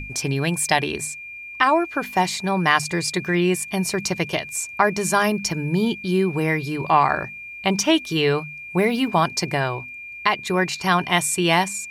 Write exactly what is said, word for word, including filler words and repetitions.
continuing studies. Our professional master's degrees and certificates are designed to meet you where you are and take you where you want to go. At Georgetown S C S,